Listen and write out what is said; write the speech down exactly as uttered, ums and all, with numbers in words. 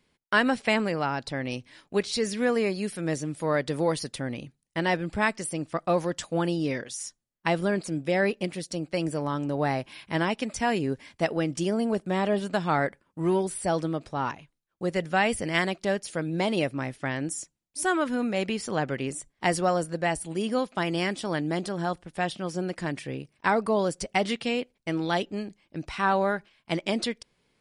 I'm a family law attorney, which is really a euphemism for a divorce attorney, and I've been practicing for over twenty years. I've learned some very interesting things along the way, and I can tell you that when dealing with matters of the heart, rules seldom apply. With advice and anecdotes from many of my friends, some of whom may be celebrities, as well as the best legal, financial, and mental health professionals in the country, our goal is to educate, enlighten, empower, and entertain